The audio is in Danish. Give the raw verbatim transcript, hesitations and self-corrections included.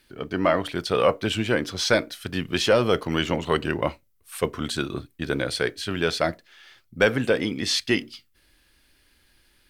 og det Markus lige har taget op, det synes jeg er interessant, fordi hvis jeg havde været kommunikationsrådgiver for politiet i den her sag, så ville jeg have sagt, hvad vil der egentlig ske,